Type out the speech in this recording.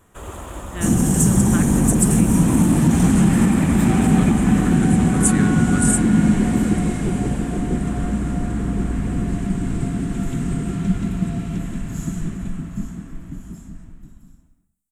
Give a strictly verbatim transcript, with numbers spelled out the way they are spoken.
Ja, also Marktplätze zu legen. Erzählen, was?